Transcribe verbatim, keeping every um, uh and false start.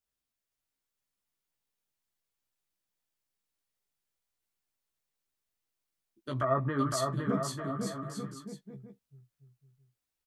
The bad news. The bad news.